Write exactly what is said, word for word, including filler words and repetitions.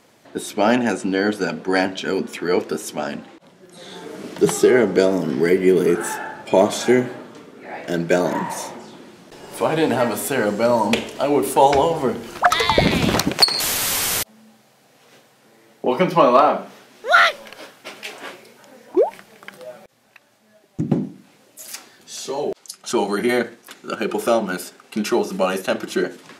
The spine has nerves that branch out throughout the spine. The cerebellum regulates posture and balance. If I didn't have a cerebellum, I would fall over. Welcome to my lab. What? So, so over here, the hypothalamus controls the body's temperature.